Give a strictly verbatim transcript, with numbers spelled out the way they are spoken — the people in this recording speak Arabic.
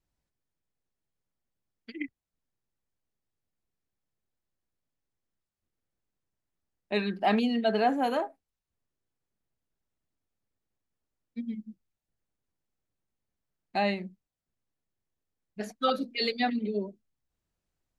أمين المدرسة ده. مم. أيوة. بس بتقعدي تكلميها من جوه.